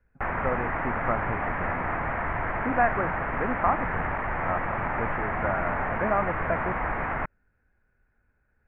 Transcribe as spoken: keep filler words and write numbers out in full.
Started to see the front page again. Feedback was really positive, um, which is uh, a bit unexpected.